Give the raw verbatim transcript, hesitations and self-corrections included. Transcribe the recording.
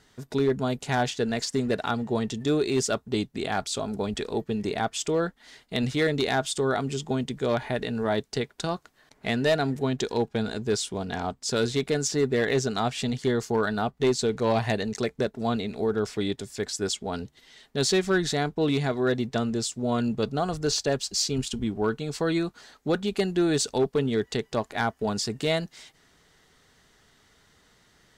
I've cleared my cache. The next thing that I'm going to do is update the app. So I'm going to open the App Store, and here in the App Store, I'm just going to go ahead and write TikTok, and then I'm going to open this one out. So as you can see, there is an option here for an update, so go ahead and click that one in order for you to fix this one. Now say for example you have already done this one, but none of the steps seems to be working for you. What you can do is open your TikTok app once again,